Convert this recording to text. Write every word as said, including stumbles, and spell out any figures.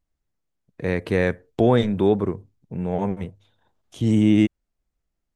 é, que é Pô em dobro o nome,